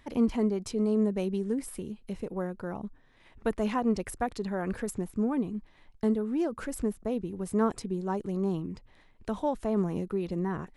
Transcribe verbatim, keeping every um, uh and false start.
had intended to name the baby Lucy if it were a girl, but they hadn't expected her on Christmas morning, and a real Christmas baby was not to be lightly named. The whole family agreed in that.